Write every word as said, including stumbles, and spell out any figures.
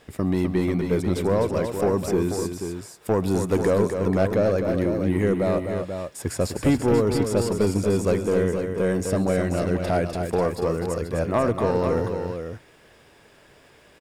For me, being in the business world, like Forbes is Forbes is the GOAT, the mecca. Like when you when you hear about successful people or successful businesses, like they're they're in some way or another tied to Forbes, whether it's like they had an article or